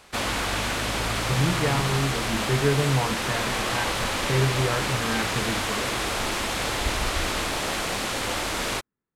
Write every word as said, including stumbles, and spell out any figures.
The new gallery will be bigger than Launchpad and packed with state-of-the-art interactive exhibits.